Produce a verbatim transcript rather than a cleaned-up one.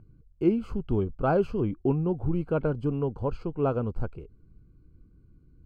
এই সুতোয় প্রায়শই অন্য ঘুড়ি কাটার জন্য ঘর্ষক লাগানো থাকে।